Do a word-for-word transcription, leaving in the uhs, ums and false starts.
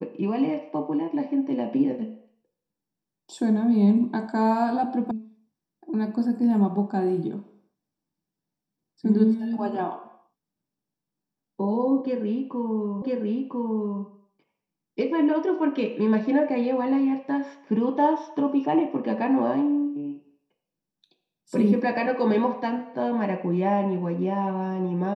Igual es popular, la gente la pide. Suena bien. Acá la preparan una cosa que se llama bocadillo. Es un dulce de Mm. guayaba. Oh, qué rico, qué rico. Eso es lo otro porque me imagino que allá igual hay hartas frutas tropicales porque acá no hay. Por Sí, ejemplo, acá no comemos tanta maracuyá, ni guayaba, ni